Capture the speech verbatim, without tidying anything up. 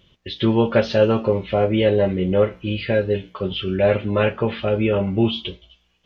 Estuvo casado con Fabia, la menor hija del consular Marco Fabio Ambusto.